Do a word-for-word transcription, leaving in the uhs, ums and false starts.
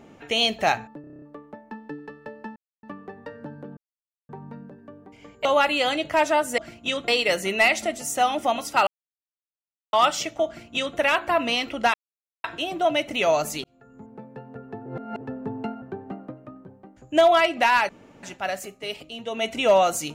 Tenta. Eu sou Ariane Cajazé e o Teiras, e nesta edição vamos falar do diagnóstico e o tratamento da endometriose. Não há idade para se ter endometriose.